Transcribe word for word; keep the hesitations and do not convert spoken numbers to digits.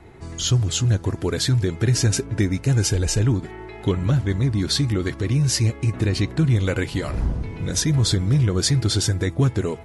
Somos una corporación de empresas dedicadas a la salud, con más de medio siglo de experiencia y trayectoria en la región. Nacimos en mil novecientos sesenta y cuatro